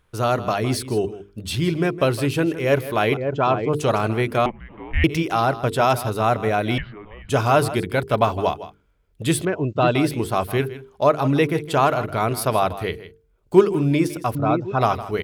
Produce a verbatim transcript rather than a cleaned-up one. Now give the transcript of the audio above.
ہزار بائیس کو جھیل میں پرسیژن ایئر فلائٹ چار سو چورانوے کا اے ٹی آر پچاس ہزار بیالیس جہاز گر کر تباہ ہوا جس میں انتالیس مسافر اور عملے کے چار ارکان سوار تھے، کل انیس افراد ہلاک ہوئے۔